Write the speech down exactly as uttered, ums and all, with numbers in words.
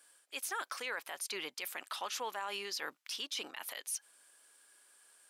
It's not clear if that's due to different cultural values or teaching methods.